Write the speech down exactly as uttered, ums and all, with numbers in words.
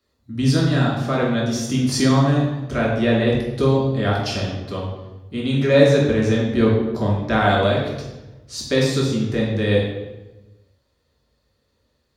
Bisogna fare una distinzione tra dialetto e accento. In inglese, per esempio, con dialect, spesso si intende